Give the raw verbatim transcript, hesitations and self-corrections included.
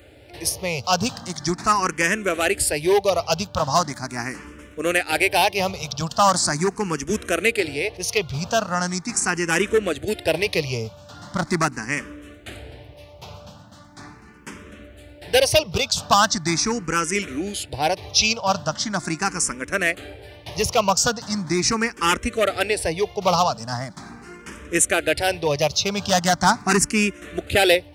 इसमें अधिक एकजुटता और गहन व्यवहारिक सहयोग और अधिक प्रभाव देखा गया है। उन्होंने आगे कहा कि हम एकजुटता और सहयोग को मजबूत करने के लिए, इसके भीतर रणनीतिक साझेदारी को मजबूत करने के लिए प्रतिबद्ध हैं। दरअसल ब्रिक्स पांच देशों ब्राजील, रूस, भारत, चीन और दक्षिण अफ्रीका का संगठन है, जिसका मकसद इन देशों में आर्थिक और अन्य सहयोग को बढ़ावा देना है। इसका गठन दो हज़ार छह में किया गया था और इसकी मुख्यालय